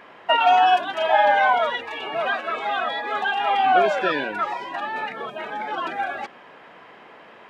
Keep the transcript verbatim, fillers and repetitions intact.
No stands.